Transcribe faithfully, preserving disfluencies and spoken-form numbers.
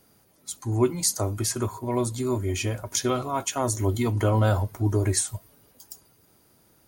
Z původní stavby se dochovalo zdivo věže a přilehlá část lodi obdélného půdorysu.